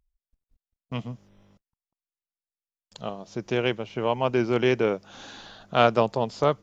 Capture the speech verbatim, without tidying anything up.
Mhm. Ah, c'est terrible. Je suis vraiment désolé de, ah, d'entendre ça.